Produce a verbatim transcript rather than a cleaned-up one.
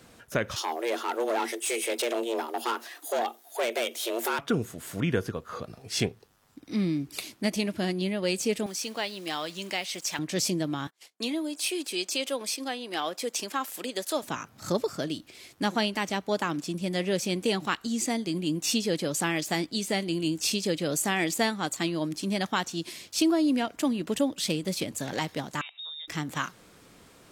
在考虑哈，如果要是拒绝接种疫苗的话，或会被停发政府福利的这个可能性。嗯，那听众朋友，您认为接种新冠疫苗应该是强制性的吗？您认为拒绝接种新冠疫苗就停发福利的做法合不合理？那欢迎大家拨打我们今天的热线电话一三零零七九九三二三一三零零七九九三二三哈，参与我们今天的话题：新冠疫苗重与不重，谁的选择来表达看法？